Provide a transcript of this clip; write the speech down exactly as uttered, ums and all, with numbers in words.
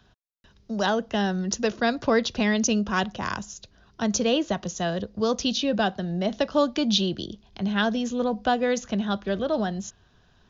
Welcome to the Front Porch Parenting Podcast. On today's episode, we'll teach you about the mythical Gajeebie and how these little buggers can help your little ones